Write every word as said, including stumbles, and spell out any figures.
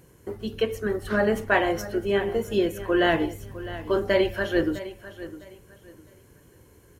Tickets mensuales para estudiantes y escolares, con tarifas reducidas.